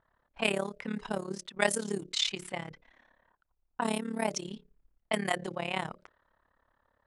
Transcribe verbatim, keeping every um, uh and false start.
Pale, composed, resolute, she said, "I am ready," and led the way out.